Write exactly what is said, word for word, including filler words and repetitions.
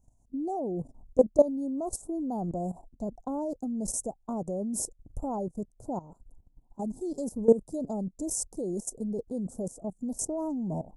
No, but then you must remember that I am Mister Adams' private clerk, and he is working on this case in the interest of Miss Langmore.